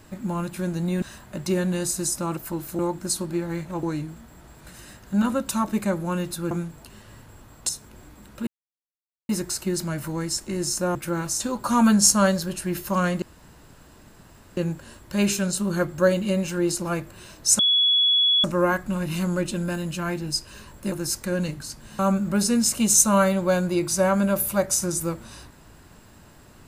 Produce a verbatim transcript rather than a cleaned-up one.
monitoring the new awareness is started for dog. This will be very helpful for you. Another topic I wanted to um, please excuse my voice is uh, address two common signs which we find in patients who have brain injuries like subarachnoid hemorrhage and meningitis. They're the Koenig's. Um, Brzezinski's sign, when the examiner flexes the